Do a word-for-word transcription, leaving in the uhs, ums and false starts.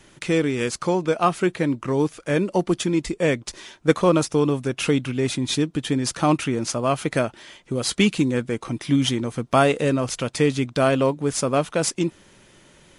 Kerry has called the African Growth and Opportunity Act the cornerstone of the trade relationship between his country and South Africa. He was speaking at the conclusion of a biennial strategic dialogue with South Africa's in